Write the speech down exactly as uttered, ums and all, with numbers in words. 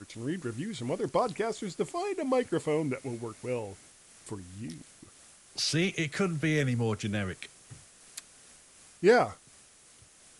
and read reviews from other podcasters to find a microphone that will work well for you. See, it couldn't be any more generic. Yeah.